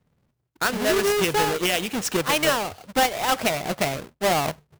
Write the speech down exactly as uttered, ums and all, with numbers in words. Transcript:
I'm never skipping it. Yeah, you can skip it. I know, but okay, okay. Well,